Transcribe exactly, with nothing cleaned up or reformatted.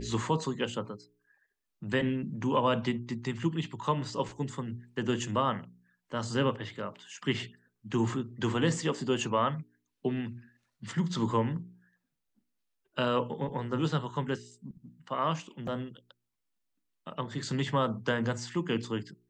sofort zurückerstattet. Wenn du aber den, den, den Flug nicht bekommst aufgrund von der Deutschen Bahn, dann hast du selber Pech gehabt. Sprich, du, du verlässt dich auf die Deutsche Bahn, um einen Flug zu bekommen, äh, und, und dann wirst du einfach komplett verarscht und dann äh, kriegst du nicht mal dein ganzes Fluggeld zurück.